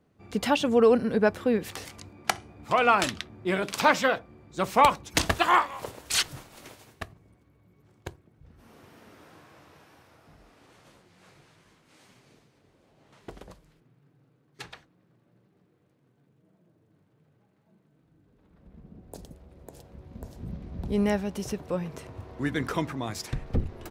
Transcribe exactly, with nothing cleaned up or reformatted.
Die Tasche wurde unten überprüft. Fräulein, Ihre Tasche! Sofort! You never disappoint. We've been compromised.